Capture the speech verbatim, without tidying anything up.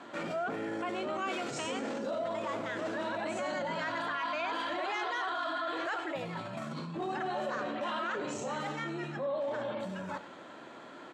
Kanino nga yung pen? Diana. Diana, Diana sa atin? Diana! Gablet. Karusa. Ha?